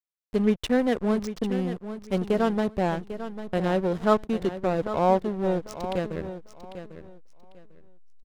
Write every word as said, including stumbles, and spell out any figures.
Then return at once to me, and get on my back, and I will help you to drive all the wolves together.